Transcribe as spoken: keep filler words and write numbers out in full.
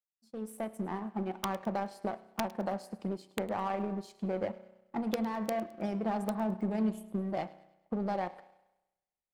şey hissetme. Hani arkadaşla arkadaşlık ilişkileri, aile ilişkileri hani genelde e, biraz daha güven üstünde kurularak